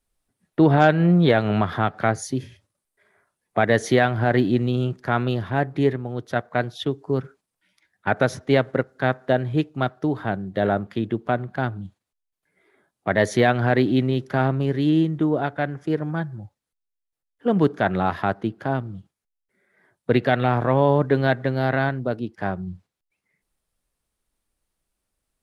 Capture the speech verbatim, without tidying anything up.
Tuhan yang Maha Kasih, pada siang hari ini kami hadir mengucapkan syukur atas setiap berkat dan hikmat Tuhan dalam kehidupan kami. Pada siang hari ini kami rindu akan firman-Mu. Lembutkanlah hati kami. Berikanlah roh dengar-dengaran bagi kami.